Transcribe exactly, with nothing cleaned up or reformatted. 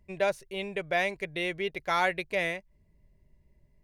IndusInd bank debit card केँ